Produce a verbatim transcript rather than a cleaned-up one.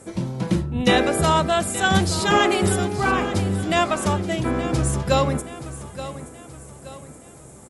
Never saw the sun shining so bright. Never saw things going.